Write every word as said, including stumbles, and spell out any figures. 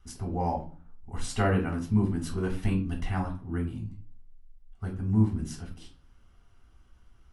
the wall, or started on its movements with a faint metallic ringing, like the movements of keys.